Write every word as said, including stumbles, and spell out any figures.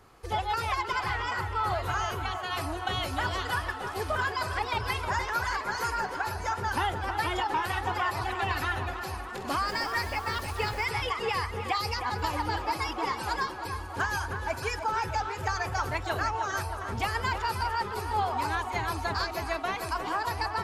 जाना चाहता है तुमको यहाँ से हम सब